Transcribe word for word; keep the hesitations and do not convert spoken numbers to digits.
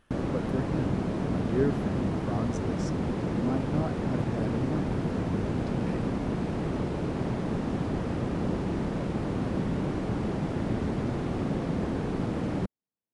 But for him, my dear friend Franz Liszt, you might not have had enough to pay.